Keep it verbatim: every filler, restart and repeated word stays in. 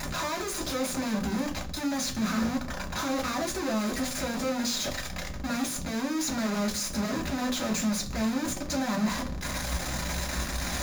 Hard as the case may be, you must be hard, hard out of the way of further mischief. My spoons, my wife's throat, my children's brains, demand.